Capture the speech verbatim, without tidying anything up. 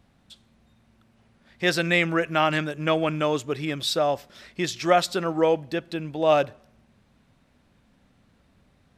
He has a name written on him that no one knows but he himself. He is dressed in a robe dipped in blood.